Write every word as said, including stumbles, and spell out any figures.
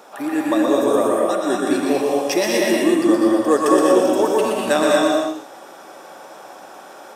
Defeated by over a hundred people, chanted Rudra for a total of fourteen thousand.